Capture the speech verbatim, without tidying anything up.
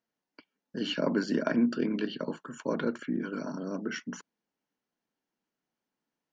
Ich habe Sie eindringlich aufgefordert, für Ihre arabischen Freunde zu beten.